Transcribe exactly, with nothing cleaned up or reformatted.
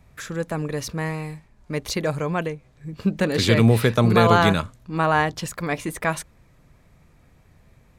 Všude tam, kde jsme my tři dohromady. Takže domov je tam, kde malá, je rodina. Malá česko-mexická